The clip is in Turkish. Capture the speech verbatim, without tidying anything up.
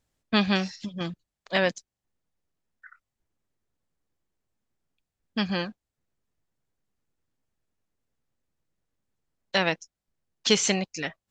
Hı hı, hı hı. Evet. Hı hı. Evet. Kesinlikle.